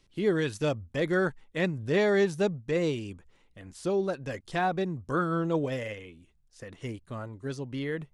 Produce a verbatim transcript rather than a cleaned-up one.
Here is the beggar, and there is the babe, and so let the cabin burn away," said Hacon Grizzlebeard.